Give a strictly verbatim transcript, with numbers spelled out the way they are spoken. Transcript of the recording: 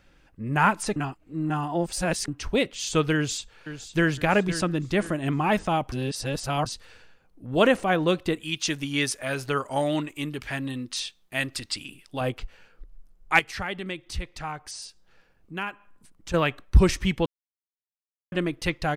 not not, not accessing Twitch. So there's there's, there's got to be something different. And my thought process is, what if I looked at each of these as their own independent entity? Like, I tried to make TikToks not to like push people to make TikToks